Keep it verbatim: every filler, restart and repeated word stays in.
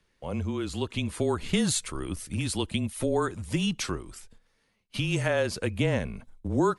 one who is looking for his truth. He's looking for the truth. He has, again, worked